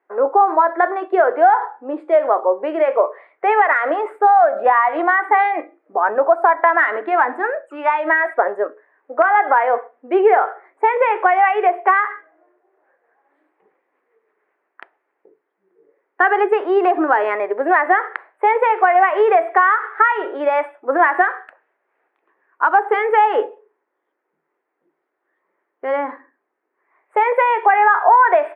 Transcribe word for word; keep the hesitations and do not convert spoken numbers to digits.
भन्नुको मतलब नै के हो त्यो मिस्टेक भएको बिग्रेको त्यही भएर हामी सो झ्यारीमासेन भन्नुको सट्टामा हामी के भन्छौं चिगाइमास भन्छौं गलत भयो बिग्र्यो सेन्से कोरेवाई देस्का तपाईले चाहिँ ई लेख्नु भयो यहाँनेरि बुझ्नु भएको छ सेन्से कोरेवाई देस्का हाई ई देस बुझ्नु भएको छ अब सेन्से सेन्से कोरेवा ओ देस